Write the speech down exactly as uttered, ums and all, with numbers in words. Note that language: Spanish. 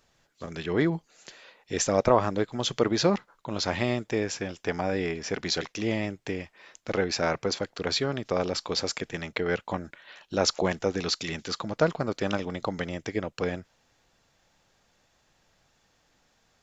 donde yo vivo. Estaba trabajando ahí como supervisor con los agentes en el tema de servicio al cliente, de revisar pues facturación y todas las cosas que tienen que ver con las cuentas de los clientes como tal, cuando tienen algún inconveniente que no pueden.